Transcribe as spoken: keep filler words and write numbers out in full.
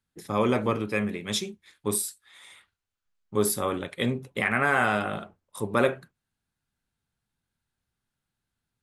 فهقول لك برضو تعمل ايه. ماشي، بص. بص هقول لك انت، يعني انا خد بالك.